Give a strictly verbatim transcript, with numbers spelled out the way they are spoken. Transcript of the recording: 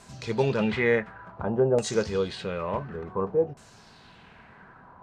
개봉 당시에 안전장치가 되어 있어요. 네, 이걸 빼주